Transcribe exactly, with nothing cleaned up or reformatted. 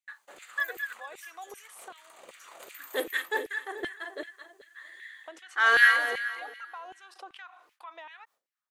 Bom, tem uma munição. Quando você ah, tem trinta balas, eu estou aqui, ó, com a minha arma.